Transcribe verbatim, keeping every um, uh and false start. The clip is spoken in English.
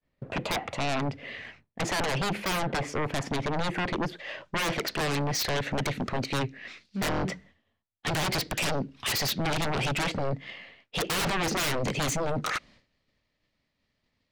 protector, and and so anyway, he found this all fascinating, and he thought it was worth exploring this story from a different point of view. Mm. And and I just became, I was just reading what he'd written. He, I've always known that he's an incredible